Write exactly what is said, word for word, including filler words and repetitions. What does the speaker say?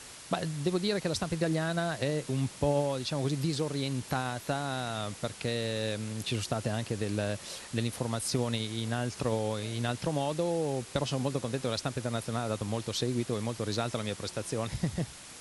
Ma devo dire che la stampa italiana è un po', diciamo così, disorientata, perché mh, ci sono state anche del, delle informazioni in altro, in altro modo, però sono molto contento che la stampa internazionale ha dato molto seguito e molto risalto alla mia prestazione.